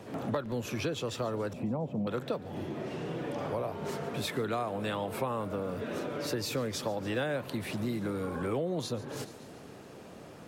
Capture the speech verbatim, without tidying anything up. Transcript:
Bah, le bon sujet, ça sera la loi de finances au mois d'octobre. Voilà, puisque là, on est en fin de session extraordinaire qui finit le, le onze.